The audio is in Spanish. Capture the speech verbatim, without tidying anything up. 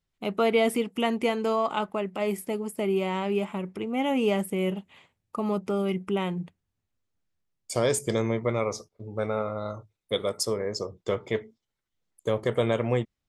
Ahí podrías ir planteando a cuál país te gustaría viajar primero y hacer como todo el plan. ¿Sabes? Tienes muy buena razón, buena verdad sobre eso. Tengo que, tengo que planear muy